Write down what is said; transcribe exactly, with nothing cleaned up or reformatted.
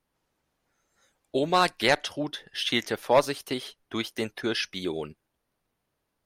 Oma Gertrud schielte vorsichtig durch den Türspion.